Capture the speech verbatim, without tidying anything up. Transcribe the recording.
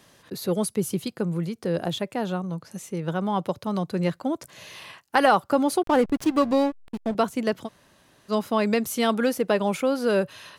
seront spécifiques, comme vous le dites, à chaque âge, hein. Donc ça, c'est vraiment important d'en tenir compte. Alors, commençons par les petits bobos qui font partie de l'apprentissage des enfants. Et même si un bleu, c'est pas grand-chose, euh,